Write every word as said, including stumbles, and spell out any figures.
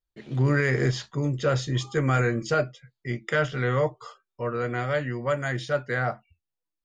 Gure hezkuntza sistemarentzat ikasleok ordenagailu bana izatea.